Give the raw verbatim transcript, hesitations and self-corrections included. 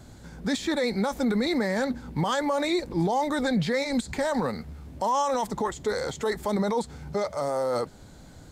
This shit ain't nothing to me, man. My money longer than James Cameron. On and off the court, st straight fundamentals. Uh, uh,